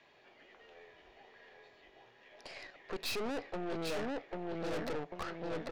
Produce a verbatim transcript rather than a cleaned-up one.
Почему у меня, Почему у меня не друг, не друг?